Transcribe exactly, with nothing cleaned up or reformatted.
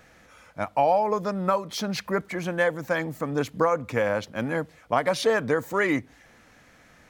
And all of the notes and scriptures and everything from this broadcast, and they're, like I said, they're free.